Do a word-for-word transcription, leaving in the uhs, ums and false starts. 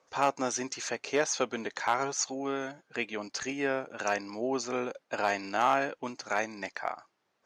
Partner sind die Verkehrsverbünde Karlsruhe, Region Trier, Rhein-Mosel, Rhein-Nahe und Rhein-Neckar.